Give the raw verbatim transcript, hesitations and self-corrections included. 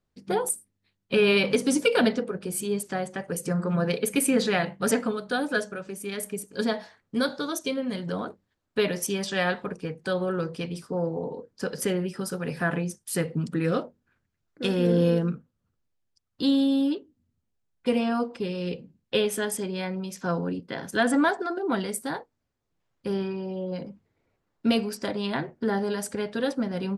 ¿Estás? Eh, específicamente porque sí está esta cuestión como de, es que sí es real, o sea, como todas las profecías que, o sea, no todos tienen el don, pero sí es real porque todo lo que dijo, so- se dijo sobre Harry se cumplió. Ujú. Eh, y creo que esas serían mis favoritas. Las demás no me molestan, eh, me gustarían, la de las criaturas me daría un